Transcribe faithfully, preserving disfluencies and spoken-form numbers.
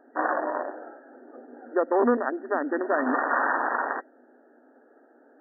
야, 너는 안 주면 안 되는 거 아니냐?